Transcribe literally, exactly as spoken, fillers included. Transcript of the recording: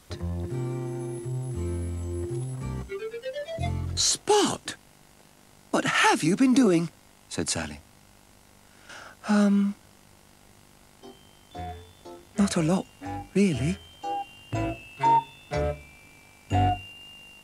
Spot! What have you been doing? Said Sally. Um... Not a lot, really.